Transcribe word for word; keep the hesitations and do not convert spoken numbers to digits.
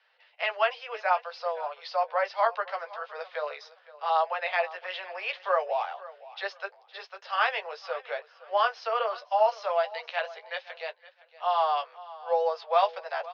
And when he was out for so long, you saw Bryce Harper coming through for the Phillies um, when they had a division lead for a while. Just the just the timing was so good. Juan Soto's also, I think, had a significant um, role as well for the Nats.